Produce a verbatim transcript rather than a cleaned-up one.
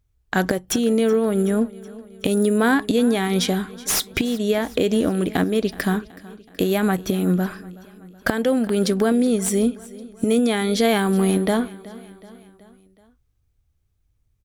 agatiine roonyo enyuma y'enyanja Superior eri omuri America ey'amatemba kandi omu bwingi bw'amaizi n'enyanja ya mwenda